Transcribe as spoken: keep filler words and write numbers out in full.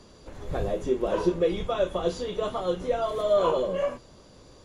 看来今晚是没办法睡个好觉喽。